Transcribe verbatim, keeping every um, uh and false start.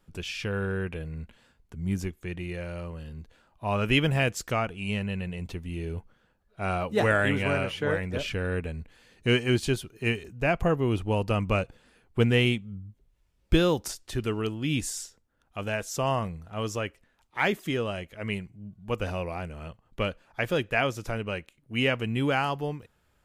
the shirt and the music video and all that. They even had Scott Ian in an interview uh, yeah, wearing, wearing, uh, wearing the yep. shirt. And it, it was just, it, that part of it was well done. But when they built to the release of that song, I was like, I feel like, I mean, what the hell do I know? But I feel like that was the time to be like, we have a new album.